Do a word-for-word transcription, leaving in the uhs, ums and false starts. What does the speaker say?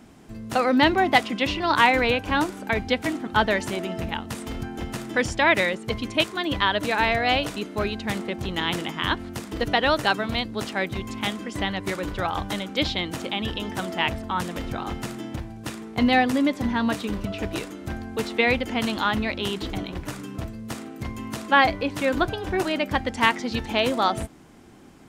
But remember that traditional I R A accounts are different from other savings accounts. For starters, if you take money out of your I R A before you turn fifty-nine and a half, the federal government will charge you ten percent of your withdrawal in addition to any income tax on the withdrawal. And there are limits on how much you can contribute, which vary depending on your age and income. But if you're looking for a way to cut the taxes you pay while